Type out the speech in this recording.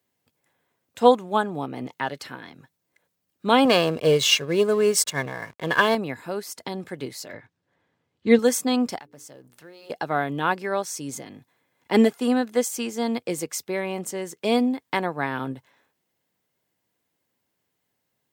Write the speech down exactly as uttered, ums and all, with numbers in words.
told one woman at a time. My name is Cherie Louise Turner, and I am your host and producer. You're listening to episode three of our inaugural season, and the theme of this season is experiences in and around